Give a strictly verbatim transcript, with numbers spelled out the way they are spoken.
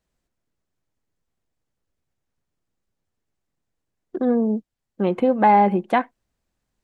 Ừ. Ngày thứ ba thì chắc